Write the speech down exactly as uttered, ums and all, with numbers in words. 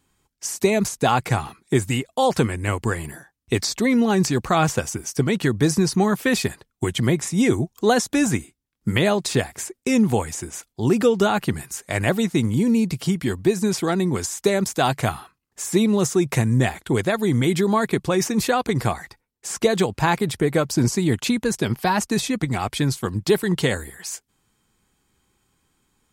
Stamps dot com is the ultimate no-brainer. It streamlines your processes to make your business more efficient, which makes you less busy. Mail checks, invoices, legal documents, and everything you need to keep your business running with Stamps dot com. Seamlessly connect with every major marketplace and shopping cart. Schedule package pickups and see your cheapest and fastest shipping options from different carriers.